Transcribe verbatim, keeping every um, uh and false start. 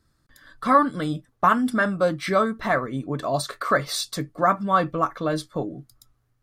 Currently, band member Joe Perry would ask Chris to grab my black Les Paul.